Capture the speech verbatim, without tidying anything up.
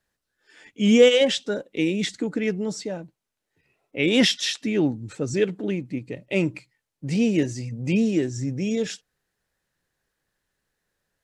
E é, esta, é isto que eu queria denunciar. É este estilo de fazer política em que dias e dias e dias